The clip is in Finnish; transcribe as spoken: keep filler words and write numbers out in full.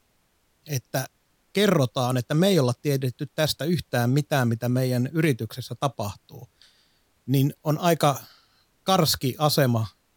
että kerrotaan, että me ei olla tiedetty tästä yhtään mitään, mitä meidän yrityksessä tapahtuu, niin on aika karski asema